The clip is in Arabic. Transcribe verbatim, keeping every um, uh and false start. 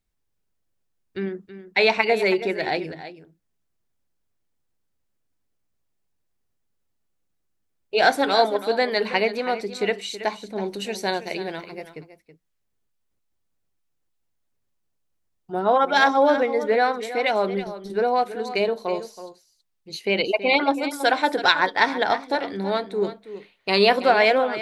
امم اي حاجة زي كده، ايوه. هي اصلا اه المفروض ان الحاجات دي ما بتتشربش تحت تمنتاشر سنة تقريبا او حاجات كده. ما هو بقى هو بالنسبة له هو مش فارق، هو بالنسبة له هو فلوس جايله وخلاص، مش فارق. لكن هي المفروض الصراحة تبقى على الأهل أكتر، إن هو انتوا يعني ياخدوا عيالهم